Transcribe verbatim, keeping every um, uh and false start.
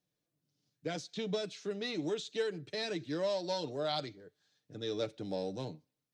That's too much for me. We're scared and panicked. You're all alone. We're out of here. And they left him all alone.